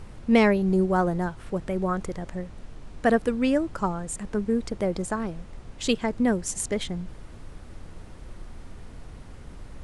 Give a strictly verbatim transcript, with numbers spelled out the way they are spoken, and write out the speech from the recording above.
Mary knew well enough what they wanted of her, but of the real cause at the root of their desire she had no suspicion.